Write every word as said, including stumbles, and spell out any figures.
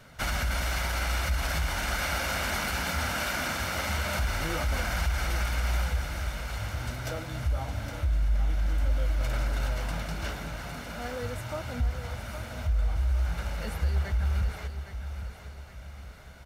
Highway to Scotland, highway to Scotland. Is the Uber coming? Is the Uber coming?